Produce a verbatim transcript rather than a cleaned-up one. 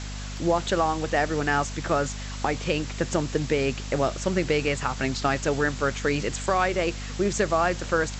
watch along with everyone else, because I think that something big, well, something big is happening tonight, so we're in for a treat. It's Friday. We've survived the first